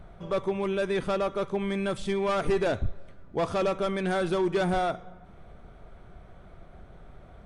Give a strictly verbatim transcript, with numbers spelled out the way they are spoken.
ربكم الذي خلقكم من نفس واحدة وخلق منها زوجها